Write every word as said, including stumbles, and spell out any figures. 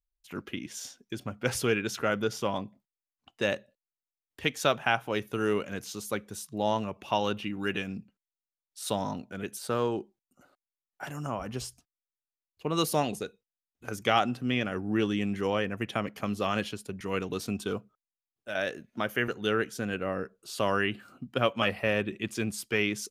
masterpiece is my best way to describe this song, that picks up halfway through and it's just like this long apology ridden song. And it's so, I don't know. I just, it's one of those songs that has gotten to me and I really enjoy. And every time it comes on, it's just a joy to listen to. Uh, my favorite lyrics in it are, sorry about my head. It's in space.